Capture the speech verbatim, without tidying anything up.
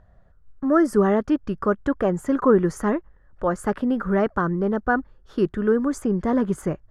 মই যোৱা ৰাতিৰ টিকটটো কেঞ্চেল কৰিলোঁ ছাৰ। পইচাখিনি ঘূৰাই পাম নে নাপাম সেইটো লৈ মোৰ চিন্তা লাগিছে।